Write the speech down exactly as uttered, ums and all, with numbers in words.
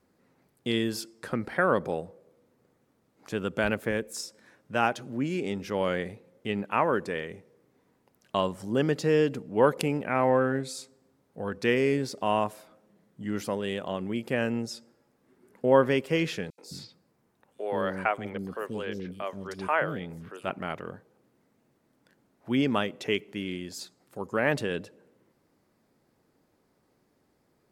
is comparable to the benefits that we enjoy in our day of limited working hours or days off, usually on weekends, or vacations, or, or having the privilege of retiring, for that matter. We might take these for granted,